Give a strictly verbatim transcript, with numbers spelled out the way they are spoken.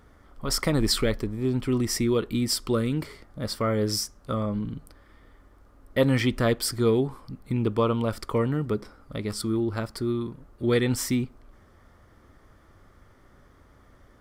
I was kind of distracted. I didn't really see what he's playing as far as um, energy types go in the bottom left corner, but I guess we will have to wait and see.